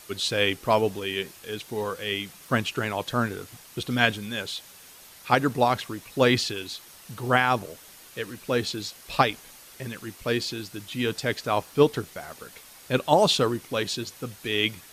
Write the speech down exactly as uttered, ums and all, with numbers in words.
would say probably is for a French drain alternative. Just imagine this. Hydroblocks replaces gravel, it replaces pipe, and it replaces the geotextile filter fabric. It also replaces the big